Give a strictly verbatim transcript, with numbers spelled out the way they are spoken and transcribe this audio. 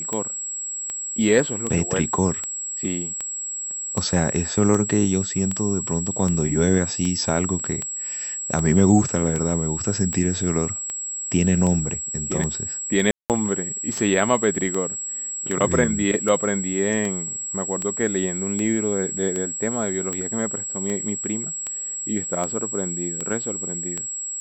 petricor. Y eso es lo que huele. Petricor. Sí. O sea, ese olor que yo siento de pronto cuando llueve así, salgo que a mí me gusta, la verdad, me gusta sentir ese olor. Tiene nombre, Tiene, entonces. tiene nombre y se llama petricor. Yo lo Horrible. aprendí, lo aprendí en, me acuerdo que leyendo un libro de- de- del tema de biología que me prestó mi, mi prima y yo estaba sorprendido, re sorprendido.